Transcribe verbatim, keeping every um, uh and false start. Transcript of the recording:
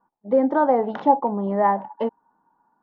Dentro de dicha comunidad